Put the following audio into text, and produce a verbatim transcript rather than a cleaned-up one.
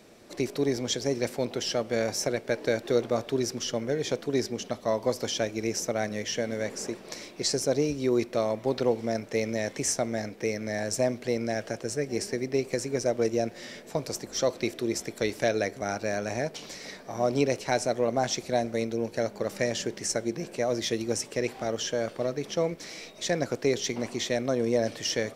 aktív turizmus az egyre fontosabb szerepet tölt be a turizmuson belül, és a turizmusnak a gazdasági részaránya is növekszik. És ez a régió itt a Bodrog mentén, Tisza mentén, Zemplénnel, tehát az egész vidék, ez igazából egy ilyen fantasztikus aktív turisztikai fellegvár lehet. Ha Nyíregyházáról a másik irányba indulunk el, akkor a Felső Tisza vidéke, az is egy igazi kerékpáros paradicsom, és ennek a térségnek is ilyen nagyon jelentős